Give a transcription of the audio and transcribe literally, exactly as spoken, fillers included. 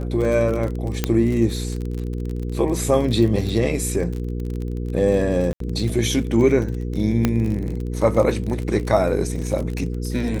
era construir solução de emergência é, de infraestrutura em favelas muito precárias, assim, sabe? Que Sim.